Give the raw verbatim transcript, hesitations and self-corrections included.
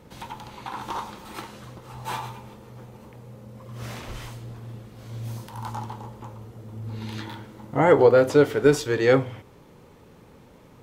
Alright, well that's it for this video.